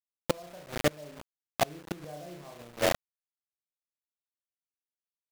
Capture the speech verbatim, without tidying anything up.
ज़्यादा ही भाव हो गया।